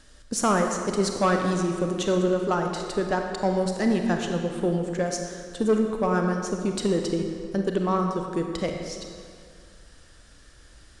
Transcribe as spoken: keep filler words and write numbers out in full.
Besides, it is quite easy for the children of light to adapt almost any fashionable form of dress to the requirements of utility and the demands of good taste.